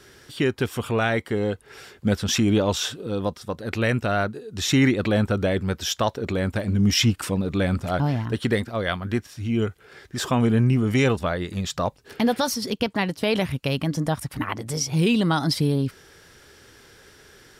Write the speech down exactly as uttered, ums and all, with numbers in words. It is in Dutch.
te vergelijken met zo'n serie als uh, wat, wat Atlanta, de serie Atlanta deed met de stad Atlanta en de muziek van Atlanta. Oh ja. Dat je denkt, oh ja, maar dit hier, dit is gewoon weer een nieuwe wereld waar je instapt. En dat was dus, ik heb naar de trailer gekeken en toen dacht ik van, nou, dit is helemaal een serie